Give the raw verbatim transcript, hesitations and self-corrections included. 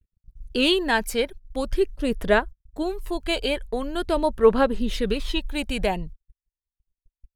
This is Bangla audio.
এই নাচের পথিকৃৎরা কুং ফুকে এর অন্যতম প্রভাব হিসেবে স্বীকৃতি দেন।